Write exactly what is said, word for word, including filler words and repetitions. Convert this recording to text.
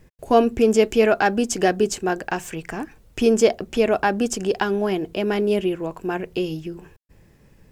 Kuom pinje piero abich gabich mag Afrika, pinje piero abich gi ang'wen ema nie riwruok mar A U.